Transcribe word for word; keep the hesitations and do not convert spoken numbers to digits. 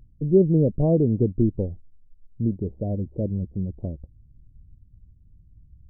"Forgive me a pardon, good people," Mitra shouted suddenly from the cart.